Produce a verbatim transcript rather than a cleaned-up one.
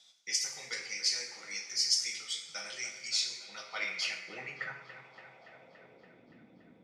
Esta convergencia de corrientes y estilos dan al edificio una apariencia única